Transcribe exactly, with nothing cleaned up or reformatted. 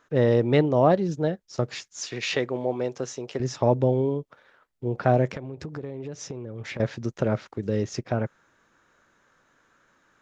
é, menores, né? Só que che- chega um momento assim que eles roubam um, um cara que é muito grande, assim, né? Um chefe do tráfico. E daí esse cara